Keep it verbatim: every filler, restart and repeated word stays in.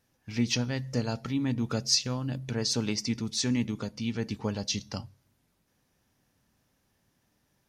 Ricevette la prima educazione presso le istituzioni educative di quella città.